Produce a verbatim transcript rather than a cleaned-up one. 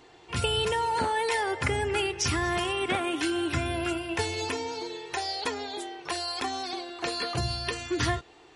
तीनों लोक में छाए रही है।